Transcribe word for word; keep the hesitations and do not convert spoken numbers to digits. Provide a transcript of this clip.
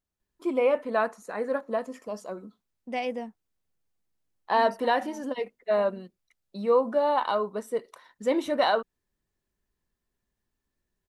اللي هي بيلاتس، عايزه اروح بيلاتس كلاس قوي. ده ايه ده؟ آه مش بيلاتس عارفة. is like um, يوجا او بس زي مش يوجا قوي.